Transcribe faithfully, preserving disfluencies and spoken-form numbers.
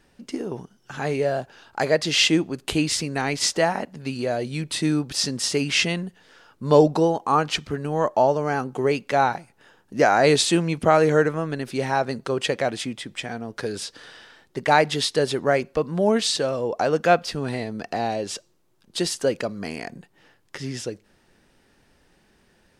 I do. I uh, I got to shoot with Casey Neistat, the uh, YouTube sensation, mogul, entrepreneur, all-around great guy. Yeah, I assume you've probably heard of him, and if you haven't, go check out his YouTube channel because the guy just does it right. But more so, I look up to him as just like a man because he's like,